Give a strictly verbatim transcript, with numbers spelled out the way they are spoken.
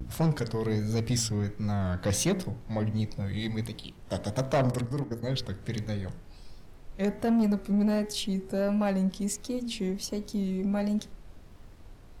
фон, который записывает на кассету магнитную, и мы такие та-та-та-там друг друга, знаешь, так передаем. Это мне напоминает чьи-то маленькие скетчи, всякие маленькие